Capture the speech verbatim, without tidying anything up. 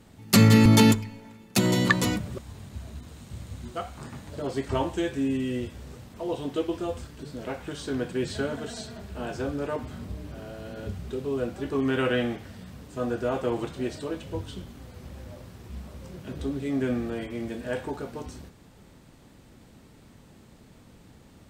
Ja, zoals die klant, die alles ontdubbeld had. Dus een rakkluster met twee servers, A S M erop, uh, dubbel en triple mirroring van de data over twee storage boxen. En toen ging de, ging de airco kapot.